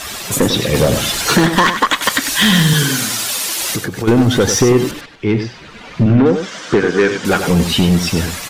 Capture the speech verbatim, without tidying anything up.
Lo que podemos hacer es no perder la conciencia.